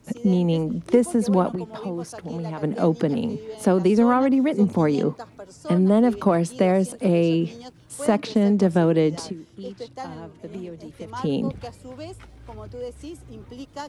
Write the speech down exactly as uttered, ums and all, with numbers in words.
meaning this is what we post when we have an opening. So these are already written for you. And then, of course, there's a section devoted to each of the B O D fifteen.